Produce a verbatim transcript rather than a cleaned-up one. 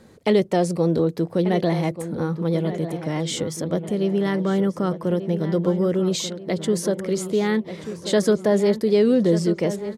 Előtte azt gondoltuk, hogy meg lehet a magyar atlétika első szabadtéri világbajnoka, akkor ott még a dobogóról is lecsúszott Krisztián, és azóta azért ugye üldözzük ezt